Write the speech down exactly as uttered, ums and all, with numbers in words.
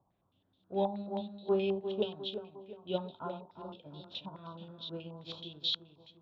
Wong Wei Cheong, Yong Ang Ki, and Chen Wing Shi.